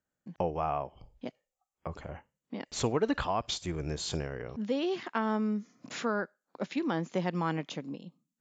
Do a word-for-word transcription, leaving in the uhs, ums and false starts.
Oh, wow. Yeah. Okay. Yeah. So what do the cops do in this scenario? They, um, for a few months, they had monitored me.